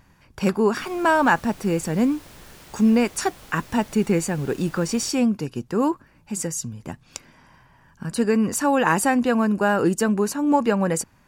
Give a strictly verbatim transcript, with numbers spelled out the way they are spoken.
대구 한마음 아파트에서는 국내 첫 아파트 대상으로 이것이 시행되기도 했었습니다. 최근 서울 아산병원과 의정부 성모병원에서